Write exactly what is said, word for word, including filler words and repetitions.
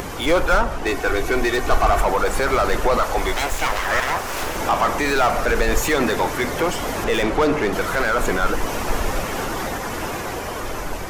y otra de intervención directa para favorecer la adecuada convivencia a partir de la prevención de conflictos, el encuentro intergeneracional